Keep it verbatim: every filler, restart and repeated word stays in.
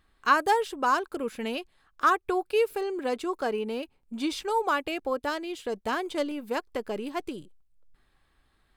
આદર્શ બાલકૃષ્ણે આ ટૂંકી ફિલ્મ રજૂ કરીને જિષ્ણુ માટે પોતાની શ્રદ્ધાંજલિ વ્યક્ત કરી હતી.